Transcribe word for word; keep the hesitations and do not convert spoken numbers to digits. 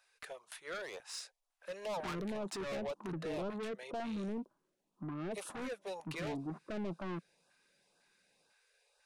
become furious, and no one can tell what the damage may be. If we have been guilty,